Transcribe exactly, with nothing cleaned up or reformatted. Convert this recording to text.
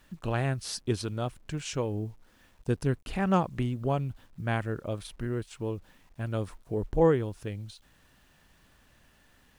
glance is enough to show that there cannot be one matter of spiritual and of corporeal things,